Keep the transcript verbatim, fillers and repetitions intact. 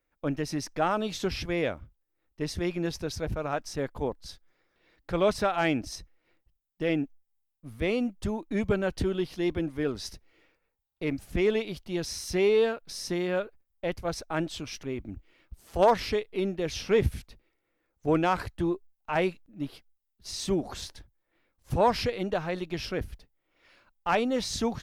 Und das ist gar nicht so schwer. Deswegen ist das Referat sehr kurz. Kolosser eins. Denn wenn du übernatürlich leben willst, empfehle ich dir sehr, sehr etwas anzustreben. Forsche in der Schrift, wonach du eigentlich suchst. Forsche in der Heiligen Schrift. Eine sucht